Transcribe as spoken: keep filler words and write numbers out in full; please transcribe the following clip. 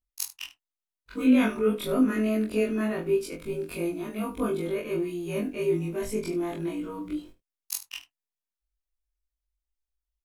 William Ruto, mane en ker mar abich e piny Kenya, ne opuonjore e wi yien e Yunivasiti mar Nairobi.